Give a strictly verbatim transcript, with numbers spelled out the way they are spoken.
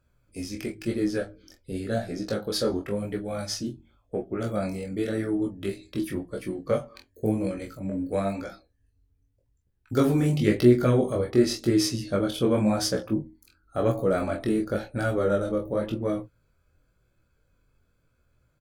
ezikekkereza era ezitakosa butonde bwansi okulaba ng'embeera y'obudde tekyukakyuka kwonooneka mu ggwanga. Gavumenti yateekawo abateesiteesi abasoba mu asatu abakola amateeka n'abalala bakwatibwa